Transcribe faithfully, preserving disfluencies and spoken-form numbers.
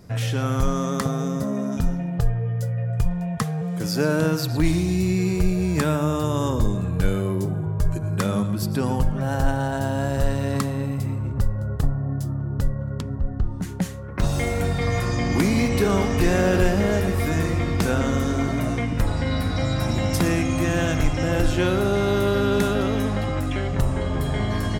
'Cause as we all know, the numbers don't lie. We don't get anything done, take any measure.